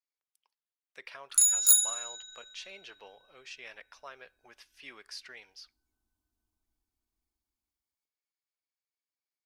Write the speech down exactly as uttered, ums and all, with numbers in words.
The county has a mild but changeable oceanic climate with few extremes.